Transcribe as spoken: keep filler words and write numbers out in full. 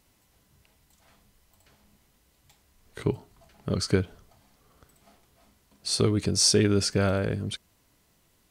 Cool. That looks good. So we can save this guy. I'm just